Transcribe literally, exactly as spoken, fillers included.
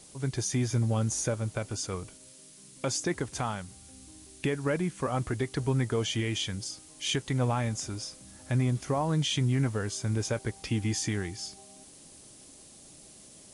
into season one's seventh episode. A Stick of Time. Get ready for unpredictable negotiations, shifting alliances, and the enthralling Shin universe in this epic T V series.